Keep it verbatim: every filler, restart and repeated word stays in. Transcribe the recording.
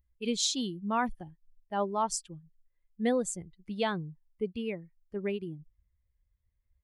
It is she, Martha, thou lost one, Millicent, the young, the dear, the radiant.